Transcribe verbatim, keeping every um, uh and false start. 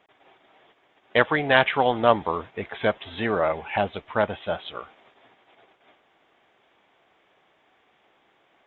Every natural number except zero has a predecessor.